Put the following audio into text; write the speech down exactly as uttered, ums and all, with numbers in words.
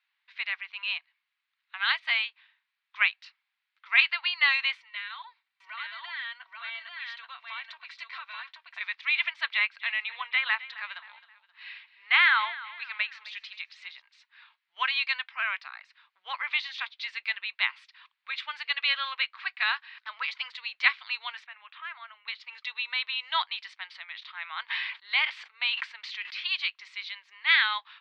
fit everything in. And I say, great. Great that we know this now, rather than when we've still got five topics to cover, over three different subjects, and only one day left to cover them all. Now, we can make some strategic decisions. What are you going to prioritise? What revision strategies are going to be best? Which ones are going to be a little bit quicker? And which things do we definitely want to spend more time on? And which things do we maybe not need to spend so much time on? Let's make some strategic decisions now